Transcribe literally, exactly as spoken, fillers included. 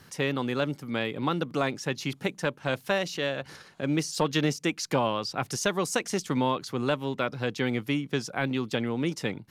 In on the eleventh of May, Amanda Blank said she's picked up her fair share of misogynistic scars after several sexist remarks were levelled at her during Aviva's annual general meeting.